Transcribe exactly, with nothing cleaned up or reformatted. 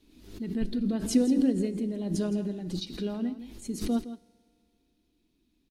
Le perturbazioni presenti nella zona dell'anticiclone si spostano